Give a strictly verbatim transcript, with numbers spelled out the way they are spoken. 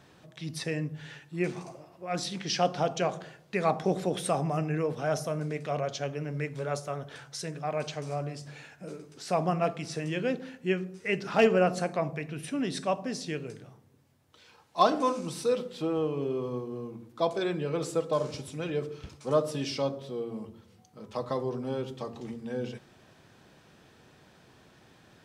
գիցեն եւ այսինքն շատ հաճախ տեղափոխվող սահմաններով Հայաստանը մեկ առաջագն է, մեկ Վրաստանը, ասենք առաջագալիս սահմանակից են եղել եւ այդ հայ-վրացական պետությունը իսկապես եղել է։ Այն որ սերտ կապեր են եղել սերտ առողջություններ եւ վրացի շատ թագավորներ, թագուհիներ